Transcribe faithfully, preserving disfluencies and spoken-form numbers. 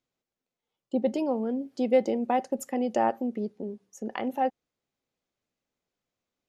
Die Bedingungen, die wir den Beitrittskandidaten bieten, sind einfallsreich.